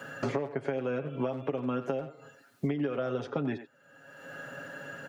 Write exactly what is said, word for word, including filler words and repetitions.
Rockefeller van prometre millorar les condicions